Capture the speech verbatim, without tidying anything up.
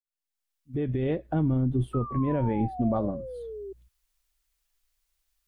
Bebê amando sua primeira vez no balanço.